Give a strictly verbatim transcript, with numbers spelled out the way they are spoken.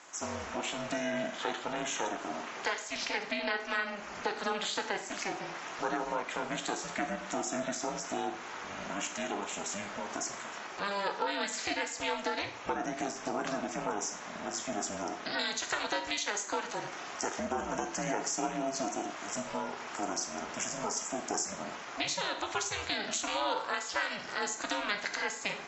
باشنده خیرخانه شارکو تحصیل کردین؟ حتما در کدام رشته تحصیل کردین؟ برای ما اکرانیش تحصیل کردیم توسعه لیسانس در رشته روانشناسی ما تحصیل کردیم. آیا وظیفه رسمی هم داریم؟ برای دیگه از دوباره دولتی ما وظیفه رسمی داریم. چقدر مدت میشه از کار داریم؟ تقریبا مدت یک سال یا زیادتر از این ما کار رسمی داریم. پیش از این وظیفه تحصیل داریم. میشه بپرسیم که شما اصلا از کدام منطقه هستیم؟